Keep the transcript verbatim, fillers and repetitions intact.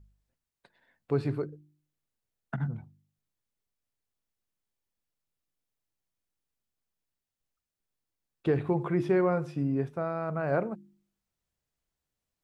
Pues sí fue. Que es con Chris Evans y esta Ana de Armas.